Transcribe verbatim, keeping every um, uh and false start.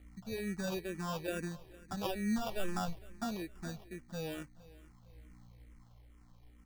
June dated already, and I never liked any place before.